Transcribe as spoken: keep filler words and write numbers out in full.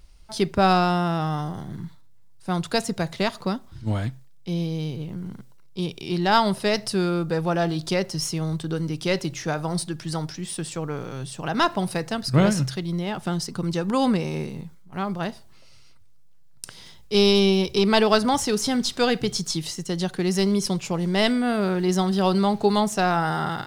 qui est pas... Enfin, en tout cas, c'est pas clair, quoi. Ouais. Et... Et, et là, en fait, euh, ben voilà, les quêtes, c'est on te donne des quêtes et tu avances de plus en plus sur, le, sur la map, en fait, hein, parce que ouais. là, c'est très linéaire. Enfin, c'est comme Diablo, mais voilà, bref. Et, et malheureusement, c'est aussi un petit peu répétitif. C'est-à-dire que les ennemis sont toujours les mêmes, euh, les environnements commencent à,